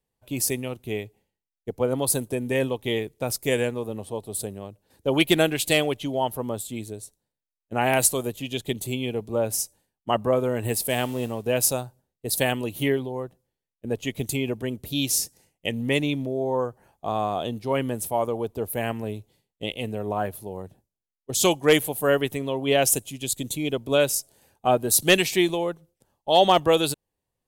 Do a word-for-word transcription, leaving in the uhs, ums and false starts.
aquí, Señor, que, que podemos entender lo que estás queriendo de nosotros, Señor. That we can understand what you want from us, Jesus. And I ask, Lord, that you just continue to bless my brother and his family in Odessa, his family here, Lord, and that you continue to bring peace and many more uh, enjoyments, Father, with their family in, in their life, Lord. We're so grateful for everything, Lord. We ask that you just continue to bless uh, this ministry, Lord. All my brothers